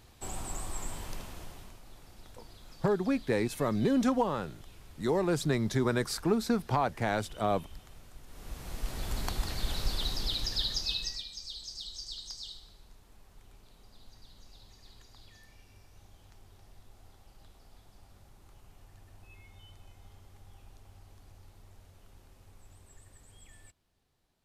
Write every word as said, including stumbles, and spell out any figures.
Heard weekdays from noon to one. You're listening to an exclusive podcast of